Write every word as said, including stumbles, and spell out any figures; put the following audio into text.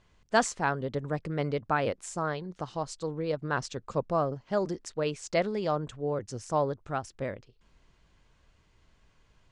Thus founded and recommended by its sign, the hostelry of Master Cropole held its way steadily on towards a solid prosperity.